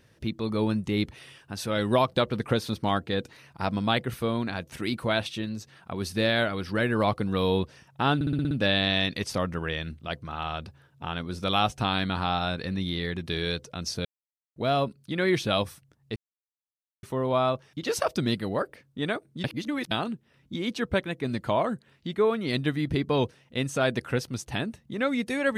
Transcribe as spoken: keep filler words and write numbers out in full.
people going deep. And so I rocked up to the Christmas market. I had my microphone. I had three questions. I was there. I was ready to rock and roll. And then it started to rain like mad. And it was the last time I had in the year to do it. And so, well, you know yourself. If for a while, you just have to make it work. You know, you, you know you can. You eat your picnic in the car. You go and you interview people inside the Christmas tent. You know, you do it every